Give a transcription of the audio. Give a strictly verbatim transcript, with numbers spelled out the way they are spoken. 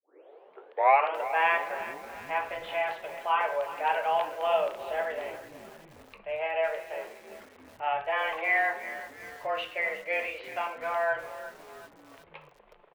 Bottom to back, half inch aspen plywood, got it all closed, everything. They had everything. Uh, down in here, of course, carries goodies, thumb guard,